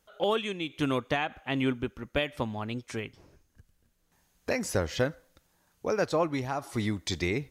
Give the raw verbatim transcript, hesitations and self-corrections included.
All You Need to Know tab and you'll be prepared for morning trade. Thanks, Darshan. Well, that's all we have for you today.